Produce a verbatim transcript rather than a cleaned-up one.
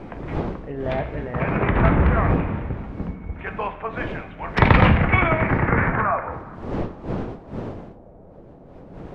Relax, relax. Get those positions. We're being